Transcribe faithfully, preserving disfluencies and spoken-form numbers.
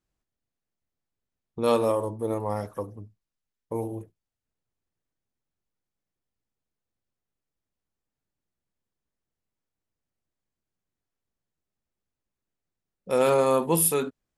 لا لا، ربنا معاك، ربنا. هو. آه بص،